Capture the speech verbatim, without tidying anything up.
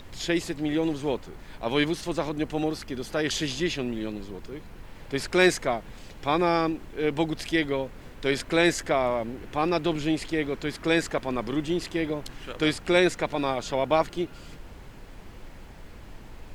sześćset milionów złotych, a województwo zachodniopomorskie dostaje sześćdziesiąt milionów złotych. To jest klęska pana Boguckiego, to jest klęska pana Dobrzyńskiego, to jest klęska pana Brudzińskiego, to jest klęska pana Szałabawki.